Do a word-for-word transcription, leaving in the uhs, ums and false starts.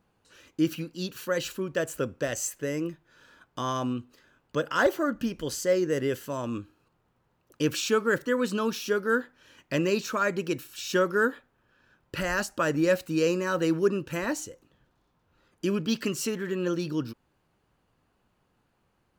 If you eat fresh fruit, that's the best thing. Um, but I've heard people say that if um, if sugar, if there was no sugar and they tried to get sugar passed by the F D A now, they wouldn't pass it. It would be considered an illegal drug.